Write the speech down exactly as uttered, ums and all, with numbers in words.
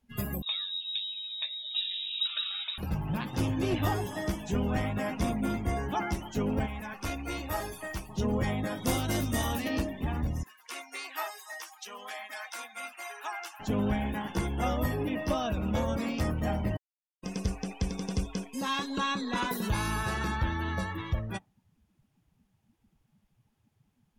Give me hope, Joanna, give me hope, Joanna, give me hope, Joanna, for the morning comes. Give me hope, Joanna, give me hope, Joanna, hold me for the morning comes. La la la la.